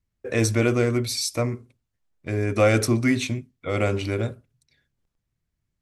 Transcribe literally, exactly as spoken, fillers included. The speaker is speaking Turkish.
ezbere dayalı bir sistem e, dayatıldığı için öğrencilere